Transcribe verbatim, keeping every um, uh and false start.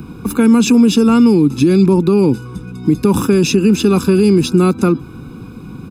דווקא עם משהו משלנו, ג'ן בורדו, מתוך שירים של אחרים משנת